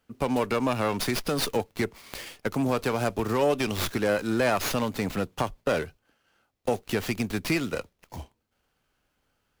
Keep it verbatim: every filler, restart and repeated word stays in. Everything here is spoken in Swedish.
ett par mardrömmar här om sistens och jag kommer ihåg att jag var här på radion och så skulle jag läsa någonting från ett papper och jag fick inte till det.